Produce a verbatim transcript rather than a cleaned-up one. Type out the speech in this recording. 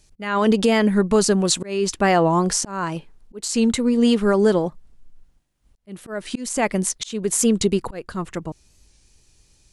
Now and again her bosom was raised by a long sigh, which seemed to relieve her a little, and for a few seconds she would seem to be quite comfortable.